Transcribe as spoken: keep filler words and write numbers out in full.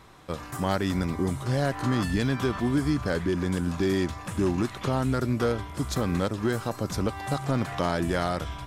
Mari'nin öňkü häkimi ýene-de bu wezipe bellenildi. Döwlet kanunlarynda tutanlar we hapaçylyk taklanyp galýar.